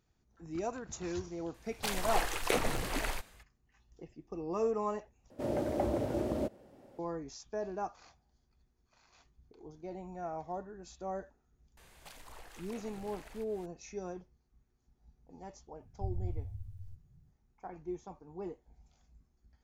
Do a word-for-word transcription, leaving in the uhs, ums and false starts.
The other two, they were picking it up. If you put a load on it, or you sped it up, it was getting uh, harder to start, using more fuel than it should, and that's when it told me to try to do something with it.